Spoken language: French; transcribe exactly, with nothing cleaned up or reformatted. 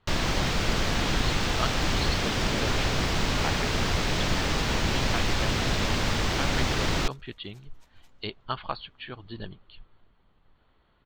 Computing et infrastructure dynamique.